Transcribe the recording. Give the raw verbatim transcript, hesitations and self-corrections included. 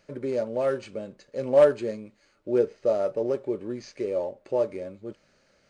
to be enlargement, enlarging with uh, the Liquid Rescale plugin, which